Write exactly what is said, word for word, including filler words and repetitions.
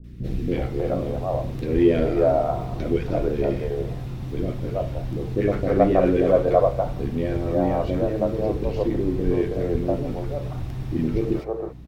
Mira, mira, me llamaba. Teoría la cuesta de vaca. Lo que las carreras de la vaca tenían dos posibles de estar en la y nosotros